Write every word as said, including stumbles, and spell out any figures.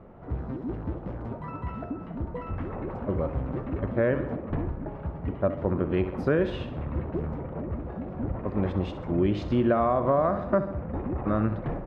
Oh Gott. Okay. Die Plattform bewegt sich. Hoffentlich nicht durch die Lava, sondern